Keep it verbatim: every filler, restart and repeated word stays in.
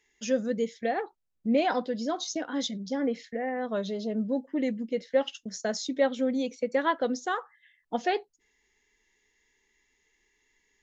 Je veux des fleurs, mais en te disant, tu sais: «Ah j'aime bien les fleurs, heu, j'ai j'aime beaucoup les bouquets de fleurs, je trouve ça super joli» et cetera. Comme ça, en fait